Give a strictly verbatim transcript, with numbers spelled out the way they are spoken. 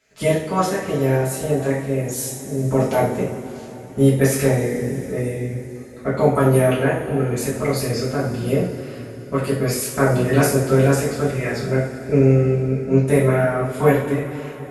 Cualquier cosa que ella sienta que es importante y pues que eh, acompañarla en ese proceso también, porque pues también el asunto de la sexualidad es una, un, un tema fuerte